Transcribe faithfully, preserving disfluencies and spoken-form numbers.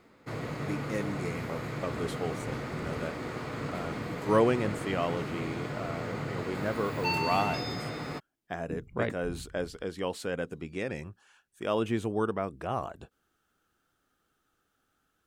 the end game of, of this whole thing. You know that uh, growing in theology, uh, you know, we never arrive at it right. because, as as y'all said at the beginning, theology is a word about God.